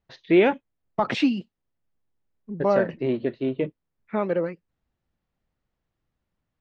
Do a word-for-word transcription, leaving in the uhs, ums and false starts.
राष्ट्रीय पक्षी। अच्छा बर्ड। ठीक है ठीक है। हाँ मेरे भाई।